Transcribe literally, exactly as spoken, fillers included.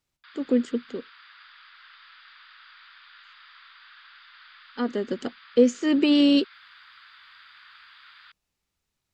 どこにちょっと。あったあったあった。エスビー、